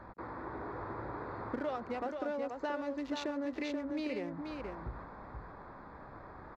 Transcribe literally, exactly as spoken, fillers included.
Рок, я построила самую защищенную треню в мире.